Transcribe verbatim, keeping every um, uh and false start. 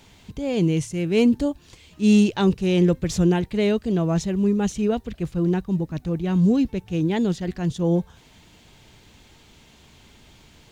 en ese evento, y aunque en lo personal creo que no va a ser muy masiva porque fue una convocatoria muy pequeña, no se alcanzó